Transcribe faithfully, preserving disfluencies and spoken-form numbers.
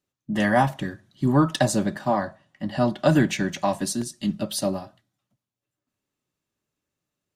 Thereafter, he worked as a vicar and held other church offices in Uppsala.